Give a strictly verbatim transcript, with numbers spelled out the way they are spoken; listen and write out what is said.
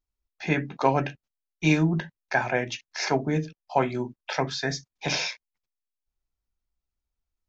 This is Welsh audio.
pibgod, uwd, garej, llywydd, hoyw, trowsus, hyll.